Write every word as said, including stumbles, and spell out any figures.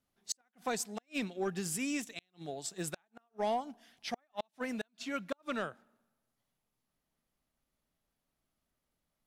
Sacrifice lame or diseased animals. Is that not wrong? Try offering them to your governor.